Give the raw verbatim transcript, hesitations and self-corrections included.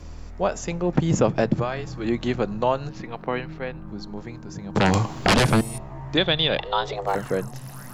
What single piece of advice would you give a non-Singaporean friend who's moving to Singapore? Do you have any, do you have any like non-Singaporean friends?